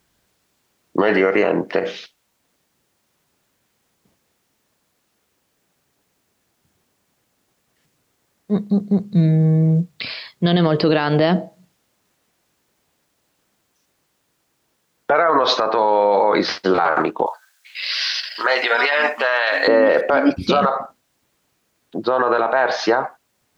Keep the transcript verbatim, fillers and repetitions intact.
Medio Oriente. Mm, mm, mm, mm. Non è molto grande? Però è uno stato islamico. Medio Ah, Oriente, mi eh, sa di pe- sì. zona, zona della Persia?